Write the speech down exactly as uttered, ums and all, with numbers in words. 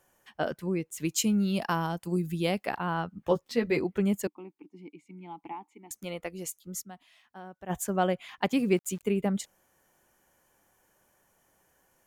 tvoje cvičení a tvůj věk a potřeby, úplně cokoliv, protože i jsi měla práci na směny, takže s tím jsme uh, pracovali. A těch věcí, které tam